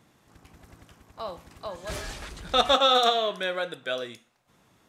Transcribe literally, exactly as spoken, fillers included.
Oh, oh, what? Oh, man, right in the belly.